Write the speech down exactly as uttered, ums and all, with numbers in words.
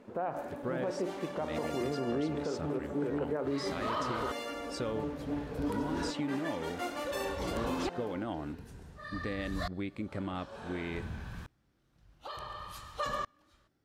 Tá? Não vai ter que ficar procurando leis, porque a lei. So, once you know what's going on, then we can come up with